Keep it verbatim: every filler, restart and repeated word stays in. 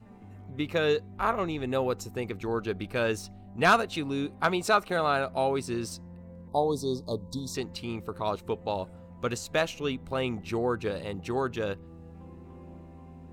because I don't even know what to think of Georgia, because now that you lose, I mean, South Carolina always is, always is a decent team for college football, but especially playing Georgia, and Georgia